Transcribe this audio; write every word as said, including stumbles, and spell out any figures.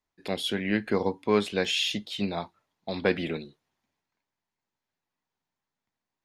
C'est en ce lieu que repose la Shekhina en Babylonie.